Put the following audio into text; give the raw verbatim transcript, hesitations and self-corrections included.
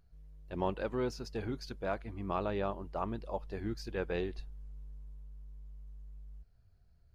Der Mount Everest ist der höchste Berg im Himalaya und damit auch der höchste der Welt.